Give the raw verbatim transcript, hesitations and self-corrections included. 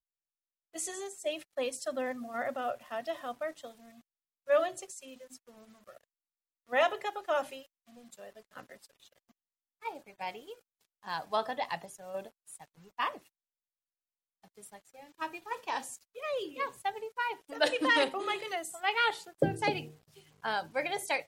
This is a safe place to learn more about how to help our children grow and succeed in school and the work. Grab a cup of coffee and enjoy the conversation. Hi, everybody. Uh, welcome to episode seventy-five of Dyslexia and Coffee Podcast. Yay! Yeah, seventy-five. seventy-five. Oh, my goodness. Oh, my gosh. That's so exciting. Um, we're going to start